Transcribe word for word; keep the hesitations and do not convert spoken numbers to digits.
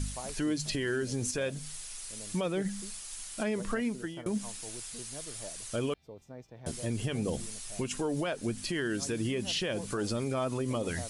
through his tears and said, "Mother, I am praying for you." I looked and hymnal, which were wet with tears that he had shed for his ungodly mother.